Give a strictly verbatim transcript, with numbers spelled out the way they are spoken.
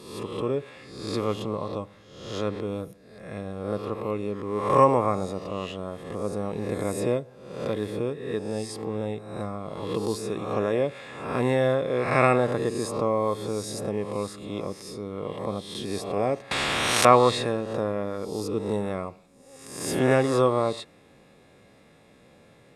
struktury wywalczymy o to, żeby metropolie były promowane za to, że wprowadzają integrację, taryfy jednej wspólnej na autobusy i koleje, a nie karane, tak jak jest to w systemie Polski od, od ponad trzydziestu lat. Udało się te uzgodnienia sfinalizować.